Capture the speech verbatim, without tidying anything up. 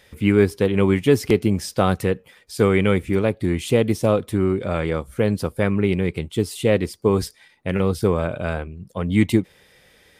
viewers that, you know, we're just getting started. So, you know, if you like to share this out to uh, your friends or family, you know, you can just share this post, and also uh, um, on YouTube.